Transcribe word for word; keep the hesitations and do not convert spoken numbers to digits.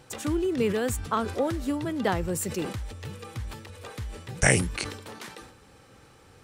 truly mirrors our own human diversity. Thank you.